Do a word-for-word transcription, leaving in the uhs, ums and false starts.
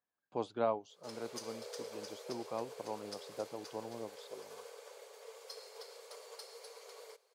Postgraus en Dret Urbanístic i en Gestió Local per la Universitat Autònoma de Barcelona.